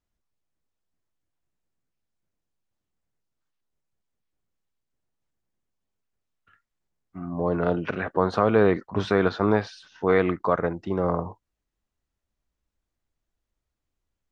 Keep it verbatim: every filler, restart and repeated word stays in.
Bueno, el responsable del cruce de los Andes fue el correntino.